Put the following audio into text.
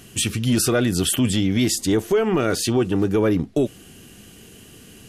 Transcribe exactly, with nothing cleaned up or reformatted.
Евгений Саралидзе в студии Вести эф эм. Сегодня мы говорим о